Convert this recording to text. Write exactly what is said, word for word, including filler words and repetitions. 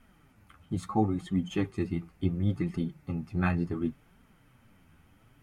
His colleagues rejected it immediately and demanded a reprisal.